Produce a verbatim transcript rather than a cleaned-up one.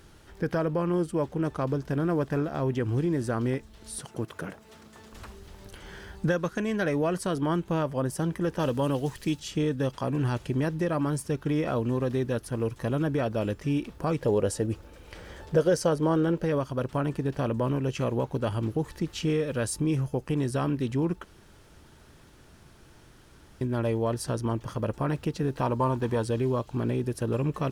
د طالبانو ځواکونه کابل ته ننوتل او جمهوریت نظام سقوط کړ. د بخښنې نړیوال سازمان په افغانستان کې له طالبانو غوښتي چې د قانون حاکمیت د رامنځته کړي او نور د څلور کلنه بې عدالتي پای ته ورسوي. دغه سازمان نن په یو خبرپاڼه کې د طالبانو له چارواکو د هم غوښتي چې رسمي حقوقي نظام د جوړ نړیوال سازمان په خبرپاڼه کې چې د طالبانو د بیا ځلي واکمنۍ د څلورم کال